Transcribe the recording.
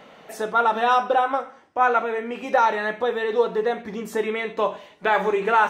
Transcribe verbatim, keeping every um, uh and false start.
Palla per Abraham, palla poi per Mkhitaryan e poi per tu a dei tempi di inserimento da fuori classe.